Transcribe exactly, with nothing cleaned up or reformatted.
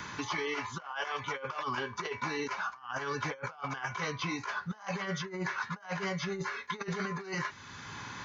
The streets, I don't care about my lip dick, please. I only care about mac and cheese. Mac and cheese, mac and cheese. Give it to me, please.